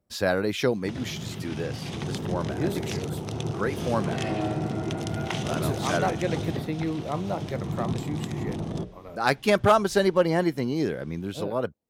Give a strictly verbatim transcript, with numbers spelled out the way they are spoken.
Saturday show. Maybe we should just do this. This format. Music shows. Great format. I know, I'm not going to continue. I'm not going to promise you shit. I can't promise anybody anything either. I mean, there's yeah. a lot of